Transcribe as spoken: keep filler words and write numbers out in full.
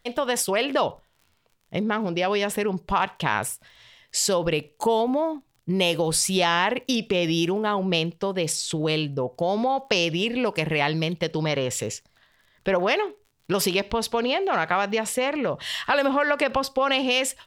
de sueldo. Es más, un día voy a hacer un podcast sobre cómo negociar y pedir un aumento de sueldo, cómo pedir lo que realmente tú mereces. Pero bueno, lo sigues posponiendo, no acabas de hacerlo. A lo mejor lo que pospones es